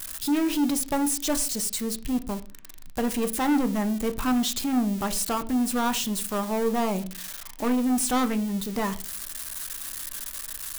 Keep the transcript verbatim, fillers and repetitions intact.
Here he dispensed justice to his people, but if he offended them, they punished him by stopping his rations for a whole day, or even starving him to death.